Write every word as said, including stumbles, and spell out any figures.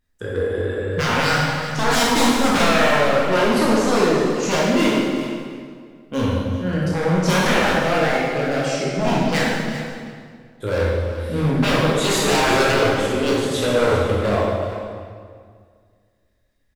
对对对对对。它是第四个元素是旋律。嗯。嗯，我们接下来都要来聊聊旋律这样。对。嗯。那我其实我觉得这首曲子之前我有听到。